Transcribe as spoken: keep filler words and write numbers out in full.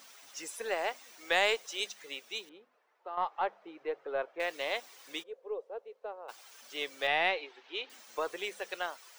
जिसले मैं ये चीज खरीदी ही तां हट्टी दे क्लर्क ने मिगी भरोसा दिता हा जे मैं इसगी बदली सकना।